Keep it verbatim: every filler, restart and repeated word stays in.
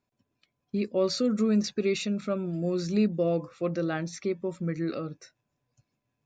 He also drew inspiration from Moseley Bog for the landscape of Middle-earth.